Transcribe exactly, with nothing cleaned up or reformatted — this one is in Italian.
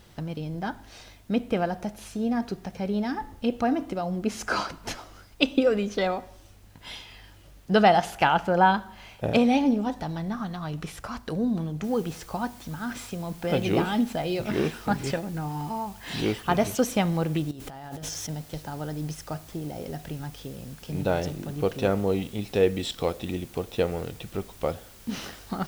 la merenda, metteva la tazzina tutta carina e poi metteva un biscotto e io dicevo dov'è la scatola? Eh. E lei ogni volta ma no no il biscotto, uno, due biscotti massimo per ah, eleganza, io facevo no, giusto, adesso giusto. Si è ammorbidita, eh. Adesso se metti a tavola dei biscotti lei è la prima che, che ne dai, un po' di portiamo più. Il tè e i biscotti, glieli portiamo, non ti preoccupare. Va